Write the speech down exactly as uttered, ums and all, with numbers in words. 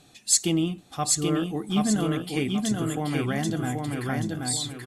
skinny, popular, skinny, or even own a cape to perform a random act of kindness.